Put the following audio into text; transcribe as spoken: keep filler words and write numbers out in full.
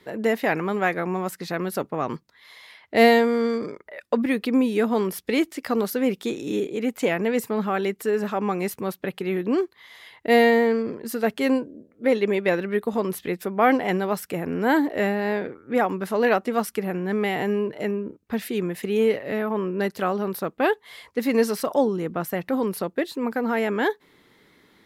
Det fjerner man hver gang man vasker seg med såpe og vann. Um, å bruke mye håndsprit kan også virke irriterende hvis man har, litt, har mange små sprekker i huden. Um, så det er ikke veldig mye bedre å bruke håndsprit for barn enn å vaske hendene. Uh, vi anbefaler at de vasker hendene med en, en parfymefri, uh, hånd, nøytral håndsåpe. Det finnes også oljebaserte håndsåper som man kan ha hjemme.